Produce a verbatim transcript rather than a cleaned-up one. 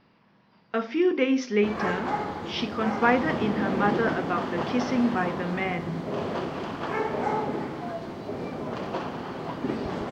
A few days later, she confided in her mother about the kissing by the man.